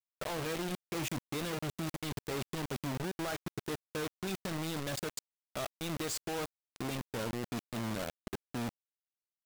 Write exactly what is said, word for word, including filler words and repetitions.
already, in case you didn't receive the invitation, but you would like to participate, please send me a message uh, in Discord. Link uh, will be in uh,